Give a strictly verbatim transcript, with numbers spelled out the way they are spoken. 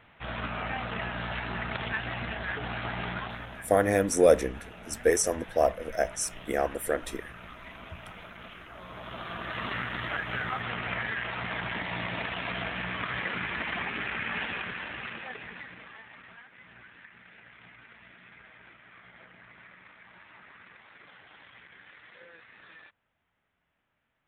Farnham's legend is based on the plot of X Beyond the Frontier.